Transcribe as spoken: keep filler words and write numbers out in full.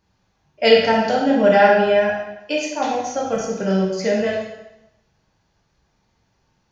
El cantón de Moravia es famoso por su producción de